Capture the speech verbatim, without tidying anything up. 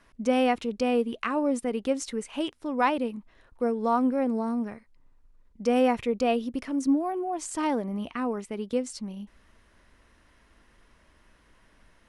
Day after day, the hours that he gives to his hateful writing grow longer and longer. Day after day, he becomes more and more silent in the hours that he gives to me.